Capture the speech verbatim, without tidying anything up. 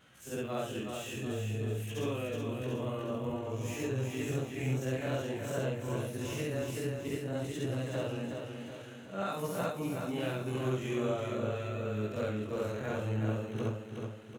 Zważyć wczoraj montowaną siedemdziesiąt pięć zakażeń w całej Polsce, siedemset piętnaście zakażeń, a w ostatnich dniach wychodziła tylko zakażeń na to.